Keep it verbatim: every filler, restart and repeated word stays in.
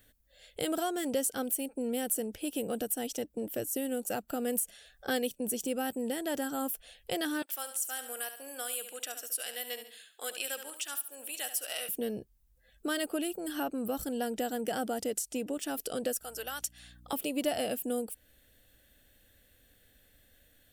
Im Rahmen des am zehnten März in Peking unterzeichneten Versöhnungsabkommens einigten sich die beiden Länder darauf, innerhalb von zwei Monaten neue Botschafter zu ernennen und ihre Botschaften wieder zu eröffnen. Meine Kollegen haben wochenlang daran gearbeitet, die Botschaft und das Konsulat auf die Wiedereröffnung